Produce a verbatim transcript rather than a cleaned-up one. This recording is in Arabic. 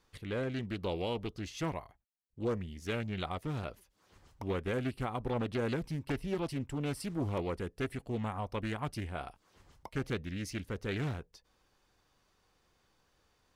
خلال بضوابط الشرع وميزان العفاف، وذلك عبر مجالات كثيرة تناسبها وتتفق مع طبيعتها، كتدريس الفتيات